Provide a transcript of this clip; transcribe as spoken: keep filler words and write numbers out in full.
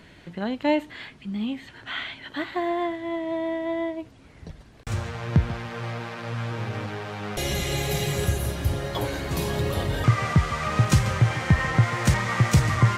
If you like it, guys, be nice. Bye bye. Bye bye.